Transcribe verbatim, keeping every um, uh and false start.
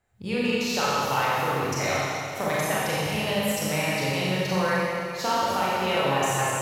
You need Shopify for retail. From accepting payments to managing inventory, Shopify P O S has